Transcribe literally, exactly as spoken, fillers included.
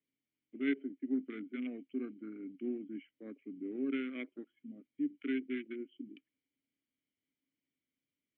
Efectivul prezent la o tură de douăzeci și patru de ore, aproximativ treizeci de subiecte.